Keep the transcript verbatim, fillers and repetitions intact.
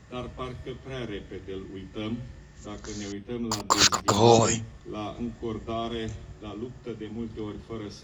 dar parcă prea repede îl uităm. Dacă ne uităm la dezbinare, la încordare, la luptă de multe ori fără